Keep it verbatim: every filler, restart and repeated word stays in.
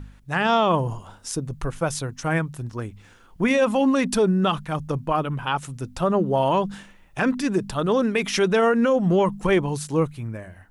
"Now," said the professor triumphantly, "we have only to knock out the bottom half of the tunnel wall, empty the tunnel, and make sure there are no more Quabos lurking there."